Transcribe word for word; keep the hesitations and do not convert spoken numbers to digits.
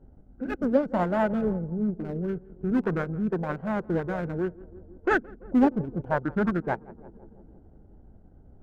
นี่เป็นว่าซาร่านี่ลูกเราเว้ยลูกกับแดนนี่ประมาณห้าตัวได้นะเว้ยเฮ้ยกูว่าผมกูพาไปเที่ยวด้วยดีกว่า